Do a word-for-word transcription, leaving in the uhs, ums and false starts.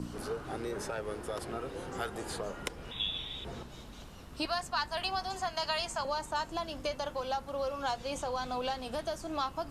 आणि साहेबांचं असणार हार्दिक स्वागत. ही बस पाथर्डीमधून संध्याकाळी सव्वा सात ला निघते तर कोल्हापूरवरून रात्री सव्वा नऊ ला निघत असून माफक